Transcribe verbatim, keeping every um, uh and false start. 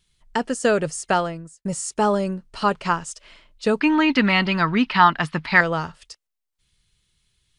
episode of Spellings, Misspelling podcast, jokingly demanding a recount as the pair left.